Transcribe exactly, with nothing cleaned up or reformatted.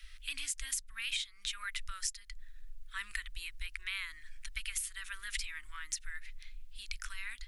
In his desperation, George boasted, "I'm going to be a big man, the biggest that ever lived here in Winesburg," he declared.